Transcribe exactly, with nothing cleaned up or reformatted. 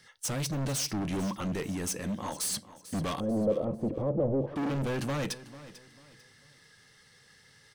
zeichnen das Studium an der I S M aus. Über hundertachtzig Partnerhochschulen weltweit